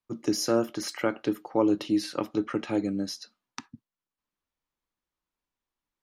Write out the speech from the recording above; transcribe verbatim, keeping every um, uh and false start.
with the self-destructive qualities of the protagonist.